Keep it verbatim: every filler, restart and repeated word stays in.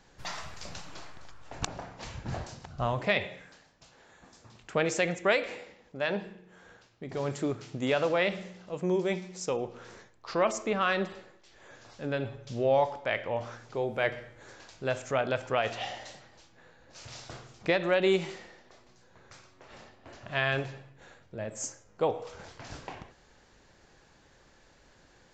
Okay, twenty seconds break, then we go into the other way of moving. So cross behind and then walk back or go back, left, right, left, right. Get ready and let's go.